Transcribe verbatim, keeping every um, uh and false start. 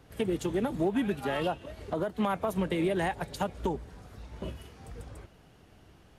के बेचोगे ना वो भी बिक जाएगा, अगर तुम्हारे पास मटेरियल है अच्छा तो।